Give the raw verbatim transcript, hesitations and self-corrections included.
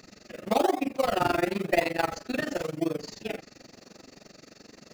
Normal people are really bad enough. Students are the worst. Yes.